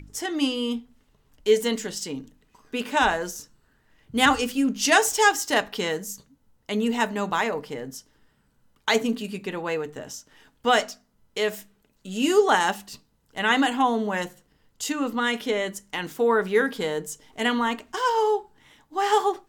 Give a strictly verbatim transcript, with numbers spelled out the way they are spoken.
to me is interesting because now if you just have stepkids and you have no bio kids, I think you could get away with this. But if you left and I'm at home with two of my kids and four of your kids, and I'm like, oh, well,